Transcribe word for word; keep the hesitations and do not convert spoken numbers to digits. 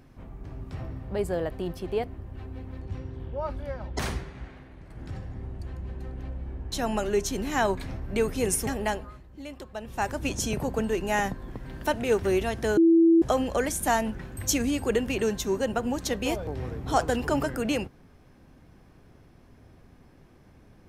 Bây giờ là tin chi tiết. Trong mạng lưới chiến hào, điều khiển súng hạng nặng, liên tục bắn phá các vị trí của quân đội Nga. Phát biểu với Reuters, ông Oleksandr, chỉ huy của đơn vị đồn trú gần Bakhmut cho biết, họ tấn công các cứ điểm